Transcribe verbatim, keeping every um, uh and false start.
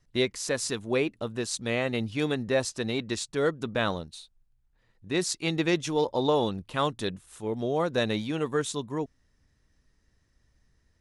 The excessive weight of this man in human destiny disturbed the balance. This individual alone counted for more than a universal group.